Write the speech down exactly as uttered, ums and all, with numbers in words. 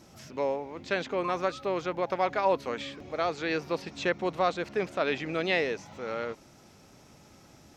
bo ciężko nazwać to, że była to walka o coś. Raz, że jest dosyć ciepło, dwa, że w tym wcale zimno nie jest.